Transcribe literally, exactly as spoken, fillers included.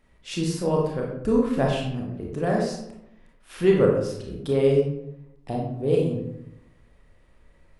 She thought her too fashionably dressed, frivolously gay, and vain.